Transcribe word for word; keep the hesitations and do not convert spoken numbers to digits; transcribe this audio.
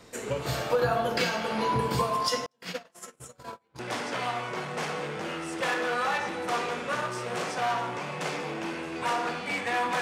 But I'm a diamond in the rough. Check the facets. Stand rising from the mountain top. I would be there.